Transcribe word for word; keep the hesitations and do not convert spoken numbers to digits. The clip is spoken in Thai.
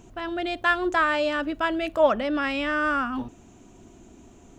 แป้งไม่ได้ตั้งใจอ่ะพี่ปั้นไม่โกรธได้ไหมอ่ะ